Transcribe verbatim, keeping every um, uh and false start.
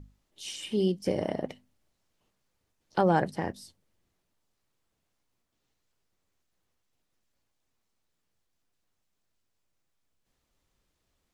She did a lot of times.